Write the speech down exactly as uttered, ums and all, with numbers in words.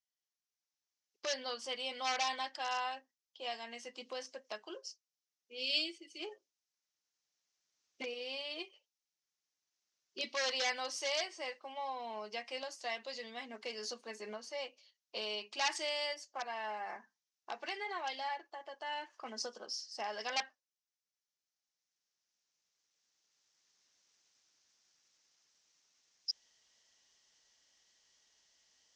Pues no sería, no habrán acá que hagan ese tipo de espectáculos. Sí, sí, sí. Sí. Y podría, no sé, ser como, ya que los traen, pues yo me imagino que ellos ofrecen, no sé, eh, clases para aprendan a bailar, ta, ta, ta, con nosotros. O sea, hagan la...